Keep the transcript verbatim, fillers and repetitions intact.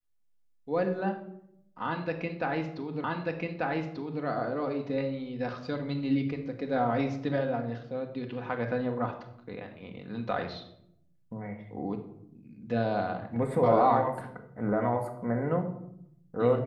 ولا عندك انت عايز تقول رأ- رأي تاني؟ ده اختيار مني ليك انت كده، عايز تبعد عن الاختيارات دي وتقول حاجة تانية براحتك، يعني اللي انت عايزه. ماشي. وده بص، هو اللي انا اوقعك. واثق اللي انا واثق منه راجل